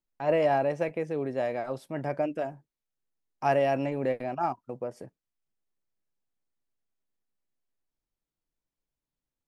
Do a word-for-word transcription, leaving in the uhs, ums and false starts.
अरे यार ऐसा कैसे उड़ जाएगा, उसमें ढक्कन तो है। अरे यार नहीं उड़ेगा ना ऊपर से।